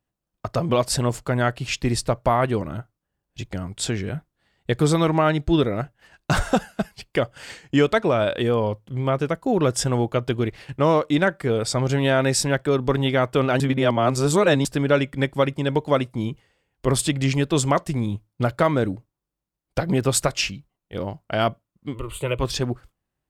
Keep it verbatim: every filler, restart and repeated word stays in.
A tam byla cenovka nějakých čtyři sta páďo, ne? Říkám, cože? Jako za normální pudr, ne? Říkám, jo takhle, jo, máte takovouhle cenovou kategorii. No jinak, samozřejmě já nejsem nějaký odborník, já to ani videa mám ze zorený, jste mi dali nekvalitní nebo kvalitní, prostě když mě to zmatní na kameru, tak mě to stačí, jo, a já prostě nepotřebuji.